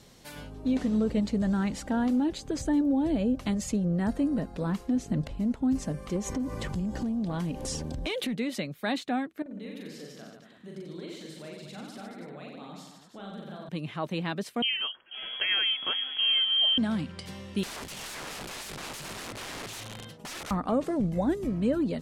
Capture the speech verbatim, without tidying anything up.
You can look into the night sky much the same way and see nothing but blackness and pinpoints of distant twinkling lights. Introducing Fresh Start from Nutrisystem, the delicious way to jumpstart your weight loss while developing healthy habits for night. The are over one million